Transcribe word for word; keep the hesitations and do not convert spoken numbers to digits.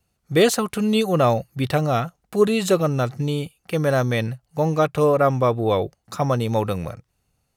बे सावथुननि उनाव बिथाङा पुरी जगन्नाथनि केमेरामेन गंगाथ' रामबाबूआव खामानि मावदोंमोन।